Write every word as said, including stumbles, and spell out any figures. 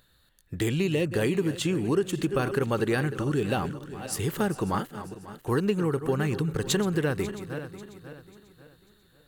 டெல்லில கைடு வச்சு ஊரை சுத்தி பார்க்கிற மாதிரியான டூர் எல்லாம் சேஃபா இருக்குமா? குழந்தைங்களோட போனா எதுவும் பிரச்சனை வந்துடாதே?